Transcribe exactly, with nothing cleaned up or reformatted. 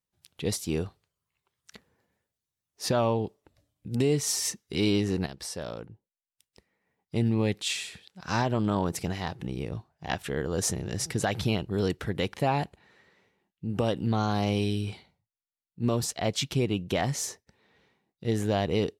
Just you. So, this is an episode in which I don't know what's going to happen to you after listening to this, because I can't really predict that. But my most educated guess is that it